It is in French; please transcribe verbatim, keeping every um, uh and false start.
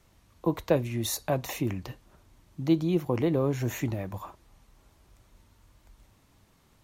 Octavius Hadfield délivre l'éloge funèbre.